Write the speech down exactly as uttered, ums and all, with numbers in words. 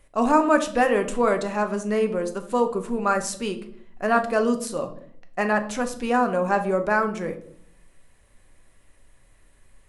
Oh, how much better 'twere to have as neighbours the folk of whom I speak, and at Galuzzo, and at Trespiano have your boundary.